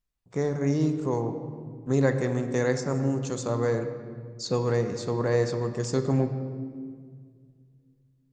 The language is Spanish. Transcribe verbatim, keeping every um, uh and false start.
Qué rico. Mira que me interesa mucho saber sobre, sobre eso, porque eso es como